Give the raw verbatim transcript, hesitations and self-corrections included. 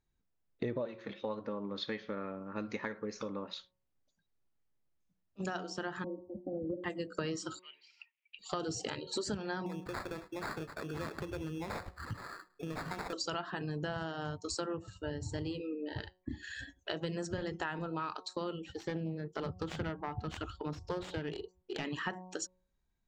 ايه رأيك في الحوار ده، ولا شايفة هل دي حاجة كويسة ولا وحشة؟ لا، بصراحة أنا شايفة إن دي حاجة كويسة خالص خالص، يعني خصوصا إنها منتشرة في مصر في أجزاء كده من مصر. أنا شايفة بصراحة إن ده تصرف سليم آه، بالنسبة للتعامل مع أطفال في سن تلتاشر اربعتاشر خمستاشر، يعني حتى